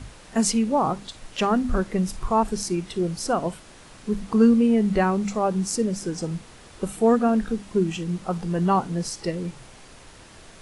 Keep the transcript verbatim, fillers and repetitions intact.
As he walked, John Perkins prophesied to himself, with gloomy and downtrodden cynicism, the foregone conclusion of the monotonous day.